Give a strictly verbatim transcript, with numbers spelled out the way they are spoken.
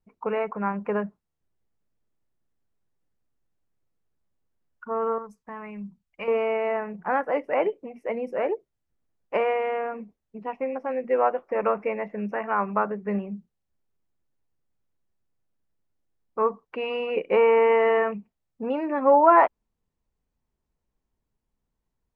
الكلية يكون عن كده. خلاص تمام. إيه انا اسألك سؤال انت تسأليني سؤال. إيه مش عارفين مثلا ندي بعض اختيارات يعني عشان نسهل عن بعض الدنيا. اوكي. إيه مين هو